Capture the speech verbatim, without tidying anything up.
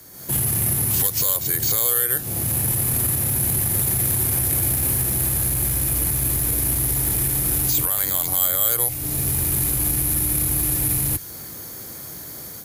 Foot's off the accelerator. It's running on high idle.